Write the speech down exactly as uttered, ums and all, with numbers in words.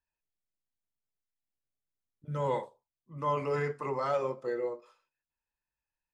No, no lo he probado, pero